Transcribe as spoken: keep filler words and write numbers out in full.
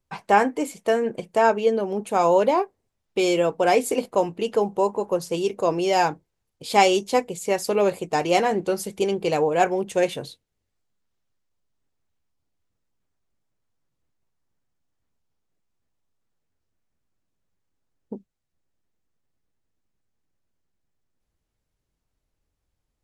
bastante, se están, está viendo mucho ahora, pero por ahí se les complica un poco conseguir comida ya hecha que sea solo vegetariana, entonces tienen que elaborar mucho ellos.